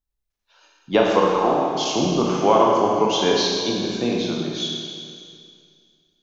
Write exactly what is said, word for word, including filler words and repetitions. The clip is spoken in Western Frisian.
Hja ferhannelt sûnder foarm fan proses yn de finzenis.